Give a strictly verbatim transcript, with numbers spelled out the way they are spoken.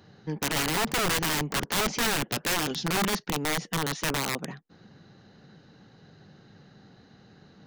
Parlarem també de la importància del paper dels nombres primers en la seva obra.